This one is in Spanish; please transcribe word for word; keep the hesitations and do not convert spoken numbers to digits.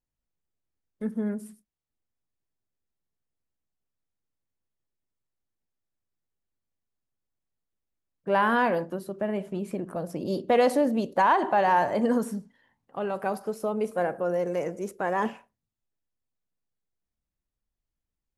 Ujú. Claro, entonces súper difícil conseguir, pero eso es vital para en los holocaustos zombies para poderles disparar.